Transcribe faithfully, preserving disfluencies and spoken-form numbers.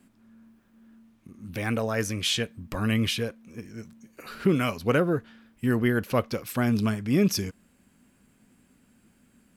vandalizing shit, burning shit. Who knows? Whatever your weird, fucked up friends might be into.